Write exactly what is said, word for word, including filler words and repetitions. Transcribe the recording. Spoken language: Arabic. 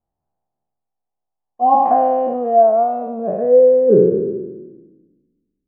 اه حلو يا عم حلو.